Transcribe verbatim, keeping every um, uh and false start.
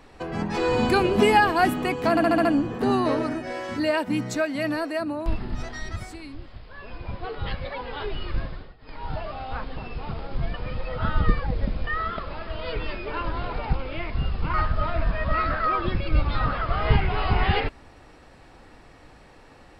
Que un día a este cantor le has dicho llena de amor. Sí.